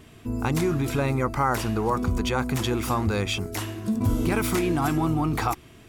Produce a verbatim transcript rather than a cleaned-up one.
And you'll be playing your part in the work of the Jack and Jill Foundation. Get a free nine one one call.